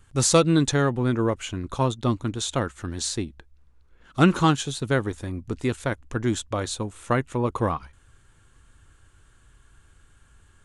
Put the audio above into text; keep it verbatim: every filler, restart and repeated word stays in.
The sudden and terrible interruption caused Duncan to start from his seat, unconscious of everything but the effect produced by so frightful a cry.